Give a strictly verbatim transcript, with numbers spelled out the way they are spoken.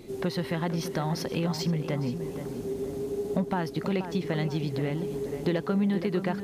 peut se faire à distance et en simultané. On passe du collectif à l'individuel, de la communauté de quartier